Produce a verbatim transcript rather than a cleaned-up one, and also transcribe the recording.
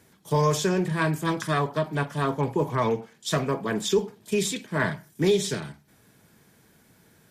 ขอเชิญทานฟังข่าวกับนักข่าวของพวกเราสำหรับวันศุกร์ที่สิบห้าเมษายน